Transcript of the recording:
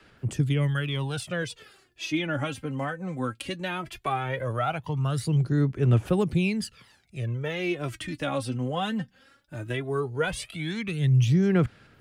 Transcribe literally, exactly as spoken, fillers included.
To V O M Radio listeners, she and her husband Martin were kidnapped by a radical Muslim group in the Philippines in May of two thousand one. Uh, they were rescued in June of